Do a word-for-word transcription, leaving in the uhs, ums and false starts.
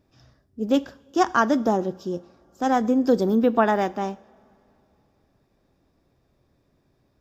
ये देख क्या आदत डाल रखी है, सारा दिन तो जमीन पे पड़ा रहता है।